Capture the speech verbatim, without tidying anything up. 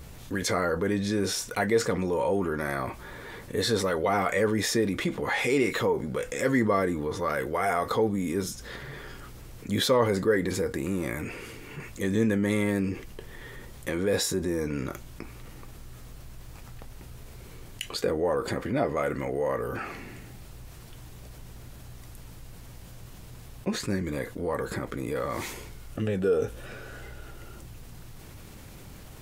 retire, but it just, I guess I'm a little older now. It's just like, wow, every city, people hated Kobe, but everybody was like, wow, Kobe is, you saw his greatness at the end. And then the man invested in, what's that water company? Not Vitamin Water. What's the name of that water company, y'all? I mean, the,